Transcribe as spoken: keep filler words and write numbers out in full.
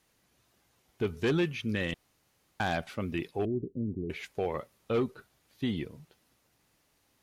The village name is derived from the Old English for "oak field".